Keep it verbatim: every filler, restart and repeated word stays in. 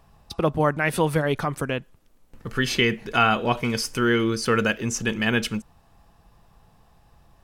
hospital board, and I feel very comforted. Appreciate uh, walking us through sort of that incident management.